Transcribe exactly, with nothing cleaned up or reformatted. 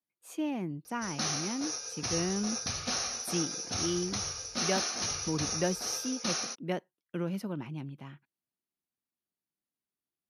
现在 하면 지금, 지, 몇, 뭐, 몇 시 할 때 몇으로 해석을 많이 합니다.